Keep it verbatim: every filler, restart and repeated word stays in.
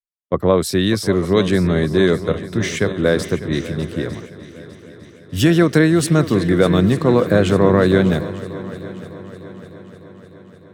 Paklausė jis ir žodžiai nuaidėjo per tuščią apleistą priekinį kiemą. Jie jau trejus metus gyveno Nikolo ežero rajone.